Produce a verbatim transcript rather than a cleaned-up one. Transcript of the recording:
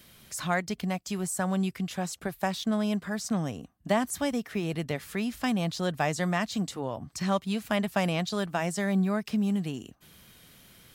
It's hard to connect you with someone you can trust professionally and personally. That's why they created their free financial advisor matching tool to help you find a financial advisor in your community.